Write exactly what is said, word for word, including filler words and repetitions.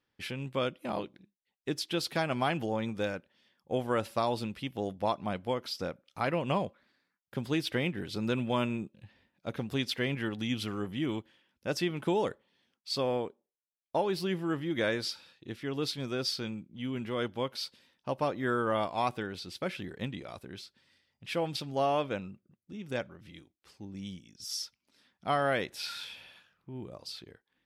but you know, it's just kind of mind-blowing that over a thousand people bought my books that I don't know, complete strangers. And then when a complete stranger leaves a review, that's even cooler. So always leave a review, guys. If you're listening to this and you enjoy books, help out your uh, authors, especially your indie authors, and show them some love and leave that review, please. All right. Who else here?